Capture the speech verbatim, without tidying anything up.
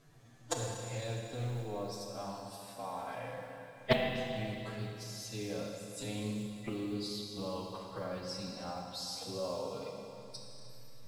The elder was on fire, and you could see a thin blue smoke rising up slowly.